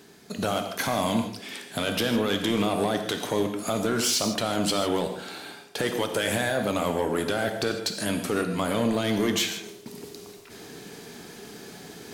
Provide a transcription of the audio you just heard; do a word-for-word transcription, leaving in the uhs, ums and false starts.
dot com, and I generally do not like to quote others. Sometimes I will take what they have and I will redact it and put it in my own language.